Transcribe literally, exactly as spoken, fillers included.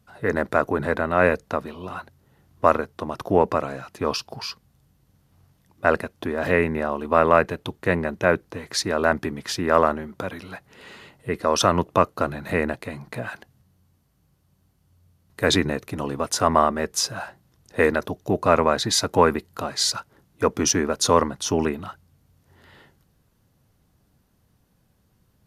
enempää kuin heidän ajettavillaan, varrettomat kuoparajat joskus. Mälkättyjä heiniä oli vain laitettu kengän täytteeksi ja lämpimiksi jalan ympärille, eikä osannut pakkanen heinäkenkään. Käsineetkin olivat samaa metsää, heinätukku karvaisissa koivikkaissa, jo pysyivät sormet sulina.